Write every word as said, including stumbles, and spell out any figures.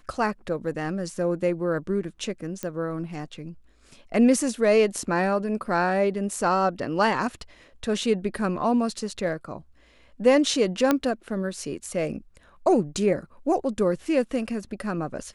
clacked over them as though they were a brood of chickens of her own hatching. And Missus Ray had smiled and cried and sobbed and laughed till she had become almost hysterical. Then she had jumped up from her seat, saying, "Oh, dear, what will Dorothea think has become of us?